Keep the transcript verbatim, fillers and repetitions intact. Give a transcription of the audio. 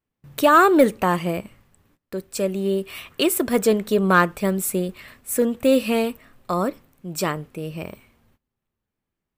क्या मिलता है? तो चलिए इस भजन के माध्यम से सुनते हैं और जानते हैं।